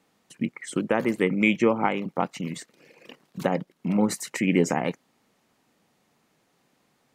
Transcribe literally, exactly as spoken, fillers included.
week. So that is the major high impact news that most traders are